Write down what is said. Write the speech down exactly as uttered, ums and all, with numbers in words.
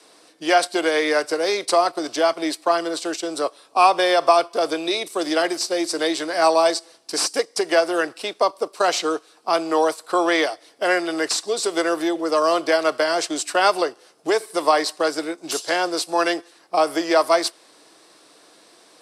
yesterday. Uh, today he talked with the Japanese Prime Minister Shinzo Abe about uh, the need for the United States and Asian allies to stick together and keep up the pressure on North Korea. And in an exclusive interview with our own Dana Bash, who's traveling with the Vice President in Japan this morning, uh, the uh, Vice